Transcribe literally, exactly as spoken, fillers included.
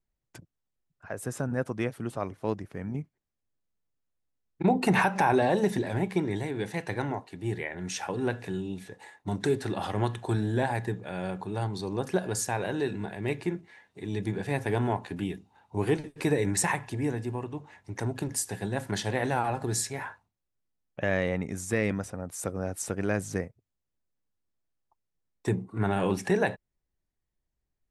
حاسسها ان هي تضييع فلوس على الفاضي، فاهمني؟ ممكن حتى على الأقل في الأماكن اللي هي بيبقى فيها تجمع كبير، يعني مش هقول لك ال- منطقة الأهرامات كلها تبقى كلها مظلات، لا، بس على الأقل الأماكن اللي بيبقى فيها تجمع كبير. وغير كده المساحة الكبيرة دي برضو أنت ممكن تستغلها في مشاريع لها علاقة بالسياحة. آه يعني ازاي مثلا هتستغلها هتستغلها ازاي؟ تب... ما أنا قلت لك،